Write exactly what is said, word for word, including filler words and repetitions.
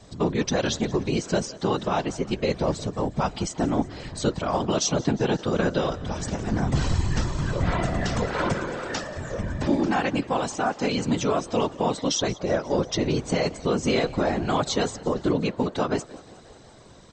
Zbog jučerašnjeg ubistva sto dvadeset pet osoba u Pakistanu, sutra oblačno, temperatura do dva stepena. U narednih pola sata između ostalog poslušajte očevice eksplozije koja je noćas po drugi put ove